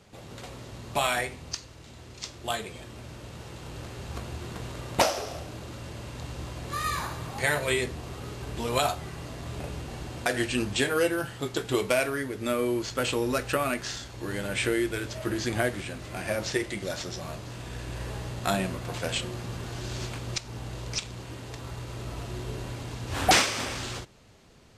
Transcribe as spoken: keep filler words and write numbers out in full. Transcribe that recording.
by lighting it. Apparently it blew up. Hydrogen generator hooked up to a battery with no special electronics. We're going to show you that it's producing hydrogen. I have safety glasses on. I am a professional.